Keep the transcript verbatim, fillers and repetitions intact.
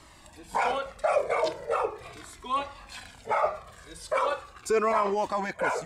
It's good. It's good. It's good. Turn around and walk away, Chris.